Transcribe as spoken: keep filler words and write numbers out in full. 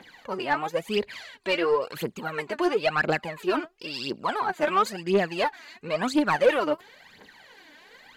podríamos decir, pero efectivamente puede llamar la atención y, bueno, hacernos el día a día menos llevadero, doctor.